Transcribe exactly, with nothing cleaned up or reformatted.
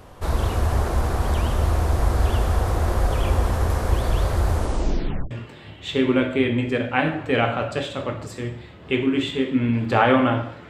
সেগুলোকে নিজের আয়ত্তে রাখার চেষ্টা করতেছে, এগুলি সে যায়ও না,